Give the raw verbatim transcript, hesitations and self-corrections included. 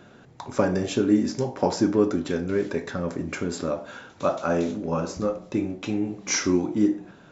financially it's not possible to generate that kind of interest lah but I was not thinking through it